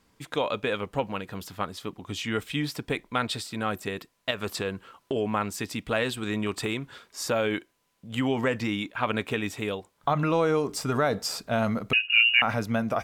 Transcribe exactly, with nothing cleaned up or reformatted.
You've got a bit of a problem when it comes to fantasy football because you refuse to pick Manchester United, Everton or Man City players within your team. So you already have an Achilles heel. I'm loyal to the Reds, um, but that has meant that